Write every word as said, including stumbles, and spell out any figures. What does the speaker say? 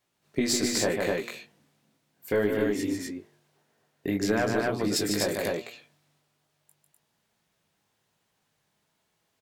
Piece of cake. Very, very easy. The exam was a piece of cake.